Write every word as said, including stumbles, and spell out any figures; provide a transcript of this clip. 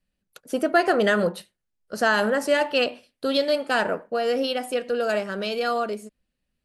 Sí se puede caminar mucho. O sea, es una ciudad que tú yendo en carro puedes ir a ciertos lugares a media hora,